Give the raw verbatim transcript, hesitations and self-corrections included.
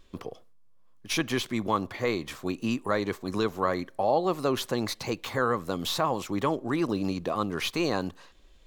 simple. It should just be one page. If we eat right, if we live right, all of those things take care of themselves. We don't really need to understand